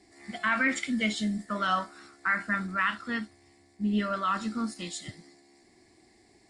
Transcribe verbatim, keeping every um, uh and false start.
The average conditions below are from Ratcliffe Meteorological Station.